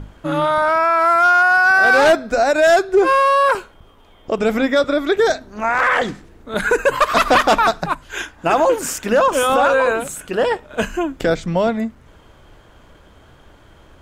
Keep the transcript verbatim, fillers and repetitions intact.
Jeg er redd, jeg er redd. Jeg treffer ikke, jeg treffer ikke. Nei! Det er vanskelig, ass. Det er vanskelig. Cash money.